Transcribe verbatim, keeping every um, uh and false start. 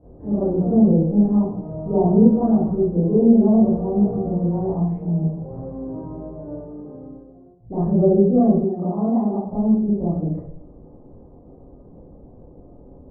Condition générale, il y a mille fois à plus de deux mille ans de règne impérial en Chine. La révolution est d'une grande importance historique.